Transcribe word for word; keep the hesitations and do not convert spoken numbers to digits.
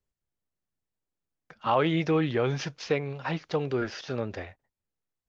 아이돌 연습생 할 정도의 수준은 돼.